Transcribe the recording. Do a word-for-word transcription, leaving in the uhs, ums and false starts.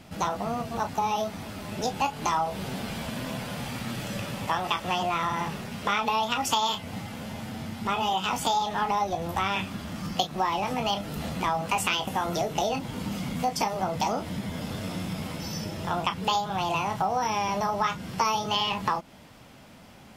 Đầu cũng, cũng ok, viết ít đầu. Còn cặp này là ba D tháo xe. ba D tháo xe em order giùm ta, tuyệt vời lắm anh em. Đầu người ta xài còn giữ kỹ lắm, nước sơn còn chuẩn. Còn cặp đen này là nó của uh, Nova Tena Tột.